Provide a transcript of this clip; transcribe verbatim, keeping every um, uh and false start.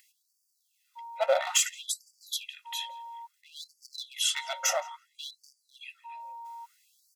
You see the trouble. You